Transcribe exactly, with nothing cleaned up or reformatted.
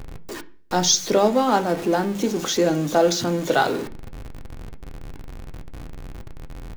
Es troba a l'Atlàntic occidental central: